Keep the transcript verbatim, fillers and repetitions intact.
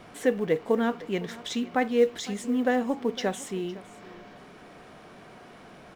se bude konat jen v případě příznivého počasí.